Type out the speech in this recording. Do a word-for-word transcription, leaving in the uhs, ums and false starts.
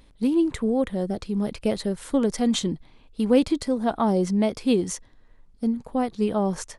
Leaning toward her that he might get her full attention, he waited till her eyes met his, then quietly asked,